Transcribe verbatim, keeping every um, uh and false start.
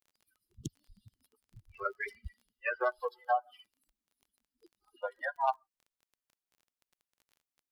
Żeby nie zapominać, że nie ma